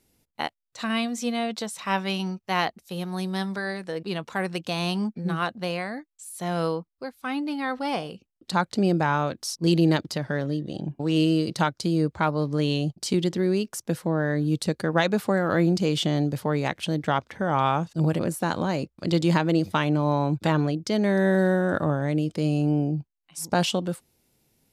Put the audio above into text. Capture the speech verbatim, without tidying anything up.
at times, you know, just having that family member, the, you know, part of the gang mm-hmm. not there. So we're finding our way. Talk to me about leading up to her leaving. We talked to you probably two to three weeks before you took her, right before your orientation, before you actually dropped her off. And what was that like? Did you have any final family dinner or anything special before?